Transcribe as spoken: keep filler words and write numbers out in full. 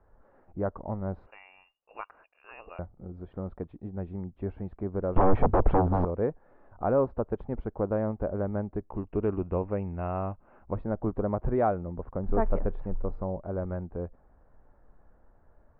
jak one ze Śląska na ziemi cieszyńskiej wyrażały się poprzez wzory, ale ostatecznie przekładają te elementy kultury ludowej na właśnie na kulturę materialną, bo w końcu tak ostatecznie jest. To są elementy